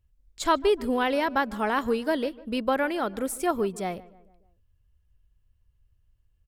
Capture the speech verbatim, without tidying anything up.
ଛବି ଧୂଆଁଳିଆ ବା ଧଳା ହୋଇଗଲେ ବିବରଣୀ ଅଦୃଶ୍ୟ ହୋଇଯାଏ ।